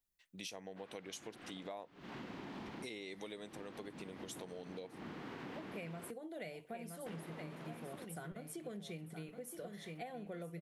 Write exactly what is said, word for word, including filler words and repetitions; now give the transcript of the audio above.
diciamo motorio sportiva e volevo entrare un pochettino in questo mondo. Ok, ma secondo lei quali sono i suoi punti di forza? Non si concentri, questo è un colloquio